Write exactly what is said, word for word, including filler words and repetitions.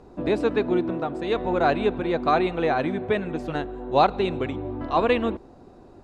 தேசத்தை குறித்தும் தாம் செய்ய போகிற அரிய பெரிய காரியங்களை அறிவிப்பேன் என்று சொன்ன வார்த்தையின்படி அவரை நோக்கி